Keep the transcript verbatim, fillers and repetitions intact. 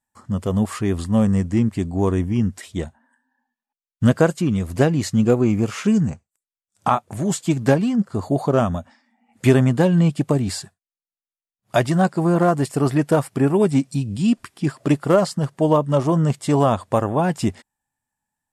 натонувшие в знойной дымке горы Виндхья. На картине вдали снеговые вершины, а в узких долинках у храма пирамидальные кипарисы. Одинаковая радость разлита в природе и гибких, прекрасных полуобнаженных телах Парвати,